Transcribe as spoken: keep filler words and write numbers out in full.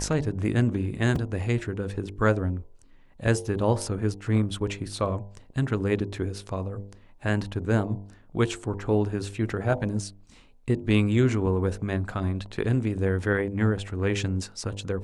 excited the envy and the hatred of his brethren, as did also his dreams which he saw, and related to his father, and to them, which foretold his future happiness, it being usual with mankind to envy their very nearest relations such their